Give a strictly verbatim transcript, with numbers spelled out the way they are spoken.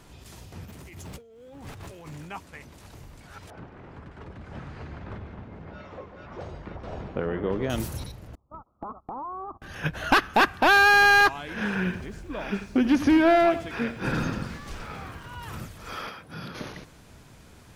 It's all or nothing. There we go again. Did you see that?